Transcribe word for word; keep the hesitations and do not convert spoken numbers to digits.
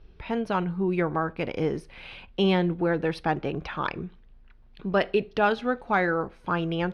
depends on who your market is and where they're spending time. But it does require financial